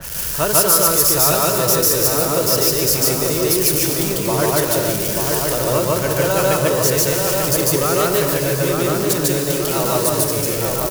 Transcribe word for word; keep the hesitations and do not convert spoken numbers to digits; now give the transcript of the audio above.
हर साल के साथ जैसे सिद्धांत से किसी देश छुट्टी की बाढ़ चली, खड़खड़ा जैसे किसी पुराने खंडहर में चलने की आवाज आती है।